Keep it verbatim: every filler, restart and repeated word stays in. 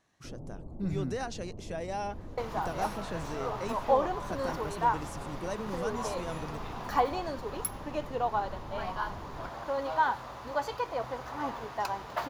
הוא שתק. הוא יודע שהיה את הרחש הזה, איפה חתן פרס נובל לספרות, אולי במובן מסוים גם... 갈리는 소리? 그게 들어가야 된대. 그러니까 누가 시킬 때 옆에서 가만히 있다가